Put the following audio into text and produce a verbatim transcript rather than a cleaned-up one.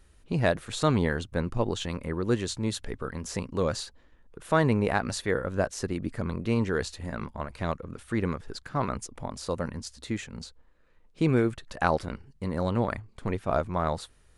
He had for some years been publishing a religious newspaper in Saint Louis, but finding the atmosphere of that city becoming dangerous to him on account of the freedom of his comments upon Southern institutions, he moved to Alton, in Illinois, twenty-five miles